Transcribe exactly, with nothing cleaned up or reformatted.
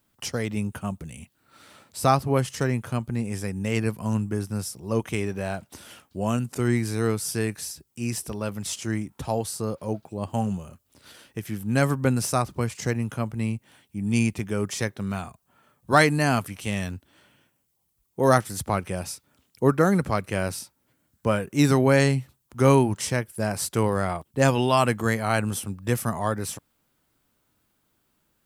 Trading Company. Southwest Trading Company is a native-owned business located at one three zero six East eleventh Street, Tulsa, Oklahoma. If you've never been to Southwest Trading Company, you need to go check them out right now if you can, or after this podcast, or during the podcast. But either way, go check that store out. They have a lot of great items from different artists.